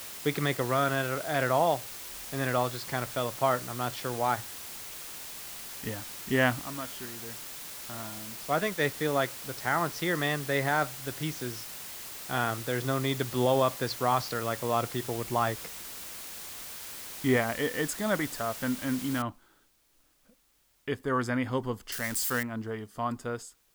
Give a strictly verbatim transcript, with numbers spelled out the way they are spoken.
we can make a run at it, at it all, and then it all just kind of fell apart, and I'm not sure why. Yeah, yeah, I'm not sure either. Um, so I think they feel like the talent's here, man. They have the pieces. Um, there's no need to blow up this roster like a lot of people would like. Yeah, it, it's going to be tough. And, and, you know, if there was any hope of transferring Andreu Fontes,